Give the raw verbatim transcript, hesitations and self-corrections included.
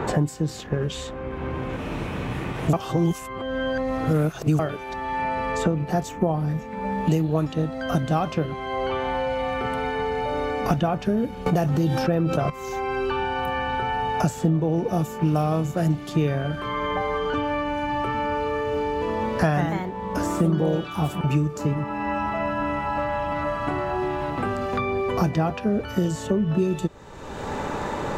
ten sisters. The earth. So that's why they wanted a daughter. A daughter that they dreamt of. A symbol of love and care. And a symbol of beauty. A daughter is so beautiful.